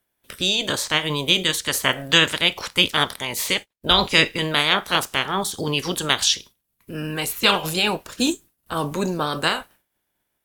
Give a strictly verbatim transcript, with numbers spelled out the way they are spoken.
prix, de se faire une idée de ce que ça devrait coûter en principe. Donc, une meilleure transparence au niveau du marché. Mais si on revient au prix, en bout de mandat,